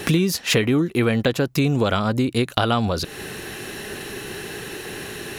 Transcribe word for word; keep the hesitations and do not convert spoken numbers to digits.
please scheduled इव्हँटाच्या तीन वरांआदीं एक alarm वाजय